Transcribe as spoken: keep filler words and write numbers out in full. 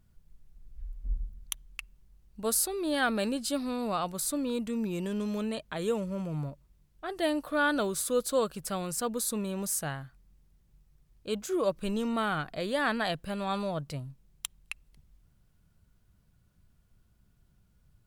Bosome a m'ani gye ho wɔ abosome dumienu no mu ne ayɛnhu mmɔmmɔ. Adɛn koraa na osuo tɔ okita wo nsa bosome mu saa? Eduru ɔpanim a ɛyɛ a na ɛpɛ no ano ɔden.